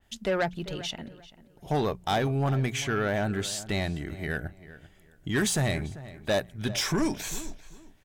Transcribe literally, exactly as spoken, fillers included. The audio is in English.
their reputation. Hold up, I want to make sure I understand you here. You're saying that the truth